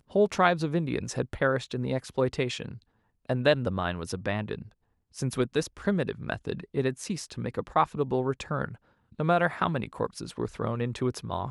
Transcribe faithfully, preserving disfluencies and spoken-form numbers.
Whole tribes of Indians had perished in the exploitation, and then the mine was abandoned, since with this primitive method it had ceased to make a profitable return, no matter how many corpses were thrown into its maw.